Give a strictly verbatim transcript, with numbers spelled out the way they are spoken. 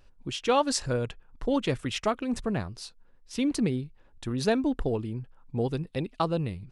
which Jarvis heard poor Geoffrey struggling to pronounce, seemed to me to resemble Pauline more than any other name.